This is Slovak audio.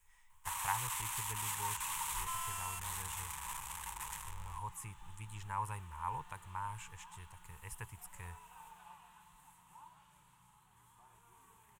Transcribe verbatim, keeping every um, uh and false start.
tak práve pri tebe, Ľuboš, je také zaujímavé, že hoci vidíš naozaj málo, tak máš ešte také estetické